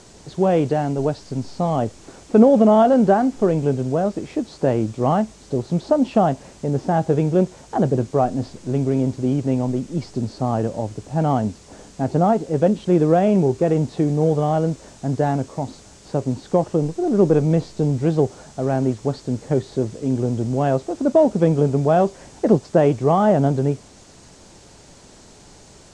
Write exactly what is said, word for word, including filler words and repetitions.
It's way down the western side. For Northern Ireland and for England and Wales it should stay dry. Still some sunshine in the south of England and a bit of brightness lingering into the evening on the eastern side of the Pennines. Now tonight eventually the rain will get into Northern Ireland and down across southern Scotland with a little bit of mist and drizzle around these western coasts of England and Wales. But for the bulk of England and Wales it'll stay dry and underneath